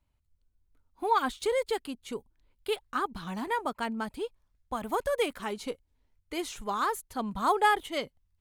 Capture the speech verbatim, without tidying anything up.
હું આશ્ચર્યચકિત છું કે આ ભાડાના મકાનમાંથી પર્વતો દેખાય છે. તે શ્વાસ થંભાવનાર છે!